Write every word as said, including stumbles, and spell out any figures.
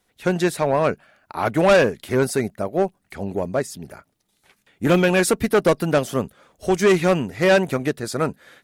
현재 상황을 악용할 개연성이 있다고 경고한 바 있습니다. 이런 맥락에서 피터 더튼 장수는 호주의 현 해안 경계 태세는